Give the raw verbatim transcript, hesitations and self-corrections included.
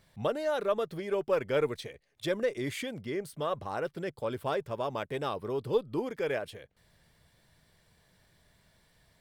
મને આ રમતવીરો પર ગર્વ છે, જેમણે એશિયન ગેમ્સમાં ભારતને ક્વોલિફાય થવા માટેના અવરોધો દૂર કર્યા છે.